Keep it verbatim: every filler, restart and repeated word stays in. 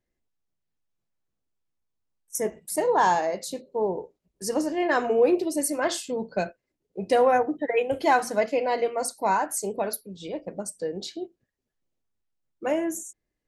Você, sei lá, é tipo, se você treinar muito, você se machuca. Então é um treino que ah, você vai treinar ali umas quatro, cinco horas por dia, que é bastante. Mas